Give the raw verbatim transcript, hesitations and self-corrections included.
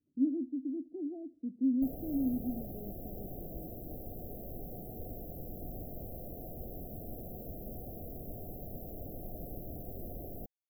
Не хочу тебе сказать, что ты ничего не видела.